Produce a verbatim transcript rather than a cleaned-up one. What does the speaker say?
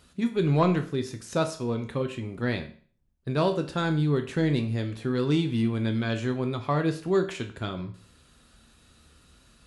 You've been wonderfully successful in coaching Grant, and all the time you are training him to relieve you in a measure when the hardest work should come.